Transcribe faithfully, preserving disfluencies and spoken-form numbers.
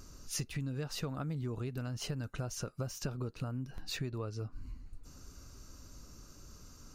C'est une version améliorée de l'ancienne classe Västergötland suédoise.